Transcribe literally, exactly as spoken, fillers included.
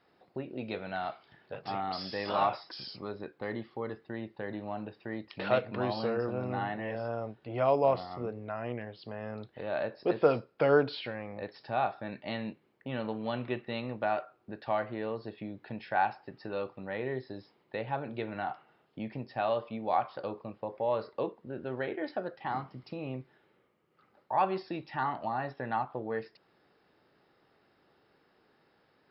completely given up. Um, they lost, was it thirty-four to three, thirty-one to three to Cut Nick Bruce Mullins Irvin, and the Niners. Yeah, y'all lost um, to the Niners, man. Yeah, it's with it's, the third string. It's tough, and and you know the one good thing about the Tar Heels, if you contrast it to the Oakland Raiders, is they haven't given up. You can tell if you watch the Oakland football, is Oak, the, the Raiders have a talented team. Obviously, talent-wise, they're not the worst